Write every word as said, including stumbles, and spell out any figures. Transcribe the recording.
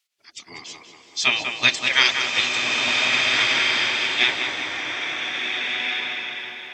That's awesome. So let's put on